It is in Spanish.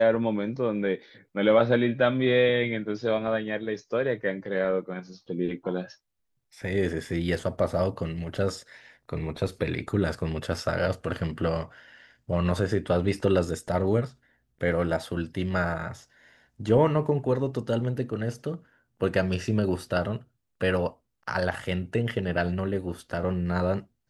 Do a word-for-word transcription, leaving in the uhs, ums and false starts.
llegar un momento donde no le va a salir tan bien, entonces van a dañar la historia que han creado con esas películas. Sí, sí, sí, y eso ha pasado con muchas, con muchas películas, con muchas sagas, por ejemplo, bueno, no sé si tú has visto las de Star Wars, pero las últimas, yo no concuerdo totalmente con esto, porque a mí sí me gustaron, pero a la gente en general no le gustaron nada